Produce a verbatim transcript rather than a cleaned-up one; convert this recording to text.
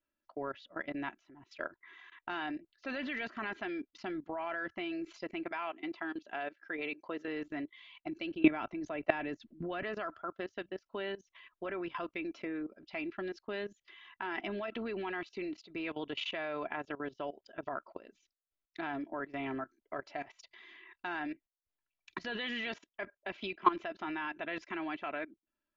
course or in that semester. Um, so those are just kind of some some broader things to think about in terms of creating quizzes and, and thinking about things like that is what is our purpose of this quiz? What are we hoping to obtain from this quiz? Uh, and what do we want our students to be able to show as a result of our quiz um, or exam or, or test? Um, so those are just a, a few concepts on that that I just kind of want y'all to